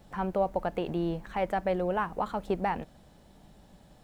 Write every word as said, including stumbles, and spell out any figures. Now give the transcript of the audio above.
ทำตัวปกติดีใครจะไปรู้ล่ะว่าเขาคิดแบบ